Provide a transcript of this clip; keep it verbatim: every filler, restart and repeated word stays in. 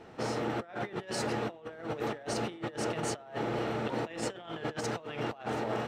Grab your disc holder with your S P E disc inside and place it on the disc holding platform.